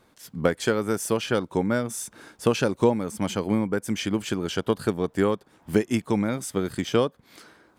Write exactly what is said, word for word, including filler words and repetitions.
בהקשר הזה סושיאל קומרס, סושיאל קומרס, מה שאנחנו רואים הוא בעצם שילוב של רשתות חברתיות ואי-קומרס ורכישות,